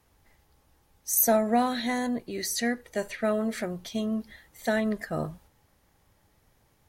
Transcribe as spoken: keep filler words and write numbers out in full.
Saurohan usurped the throne from King Thienco.